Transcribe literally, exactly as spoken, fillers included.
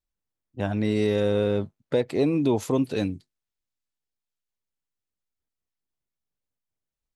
يعني باك اند وفرونت اند.